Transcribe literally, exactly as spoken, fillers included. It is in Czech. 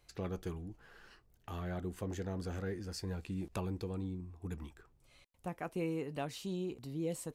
skladatelů a já doufám, že nám zahraje i zase nějaký talentovaný hudebník. Tak a ty další dvě setky